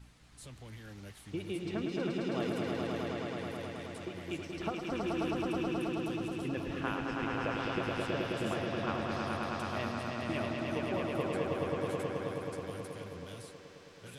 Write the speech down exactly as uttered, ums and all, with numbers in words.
At some point here in the next few minutes. In terms of like, it's tough for me in the past because I've shifted to my house and, and you know, before